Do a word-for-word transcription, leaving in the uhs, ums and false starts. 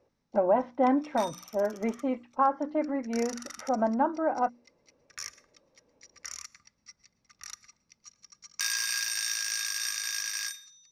The West End transfer received positive reviews from a number of